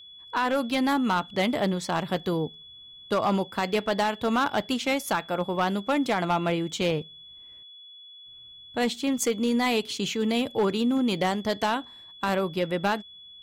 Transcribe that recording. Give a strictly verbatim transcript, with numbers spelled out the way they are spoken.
આરોગ્યના માપદંડ અનુસાર હતું. તો અમુક ખાદ્ય પદાર્થોમાં અતિશય સાકર હોવાનું પણ જાણવા મળ્યું છે. પશ્ચિમ સિડનીના એક શિશુને ઓરીનું નિદાન થતાં આરોગ્ય વિભાગ